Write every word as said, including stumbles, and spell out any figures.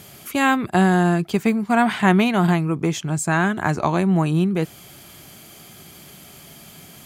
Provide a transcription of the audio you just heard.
فیم که فکر میکنم همه این آهنگ رو بشناسن از آقای معین به